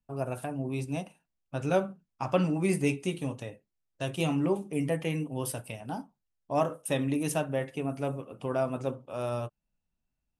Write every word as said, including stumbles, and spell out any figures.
कर रखा है मूवीज ने। मतलब अपन मूवीज देखते क्यों थे, ताकि हम लोग एंटरटेन हो सके, है ना। और फैमिली के साथ बैठ के मतलब थोड़ा मतलब